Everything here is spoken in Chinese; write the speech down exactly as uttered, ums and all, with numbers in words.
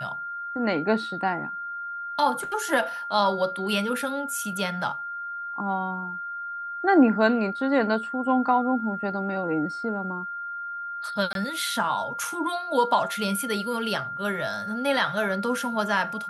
没有？是哪个时代呀？哦，就是呃，我读研究生期间的。哦，那你和你之前的初中、高中同学都没有联系了吗？很少。初中我保持联系的一共有两个人，那两个人都生活在不同。